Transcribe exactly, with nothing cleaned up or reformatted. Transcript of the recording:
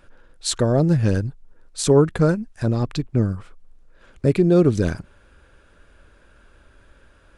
scar on the head, sword cut, and optic nerve. Make a note of that.